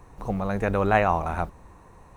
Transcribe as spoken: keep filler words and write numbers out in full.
ผมกำลังจะโดนไล่ออกแล้วครับ